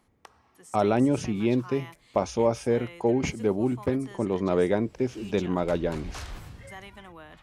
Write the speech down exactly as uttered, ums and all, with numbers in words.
Al año siguiente pasó a ser coach de bullpen con los Navegantes del Magallanes.